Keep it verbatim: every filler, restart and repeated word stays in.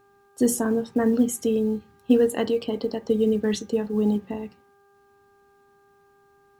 The son of Manly Steen, he was educated at the University of Winnipeg.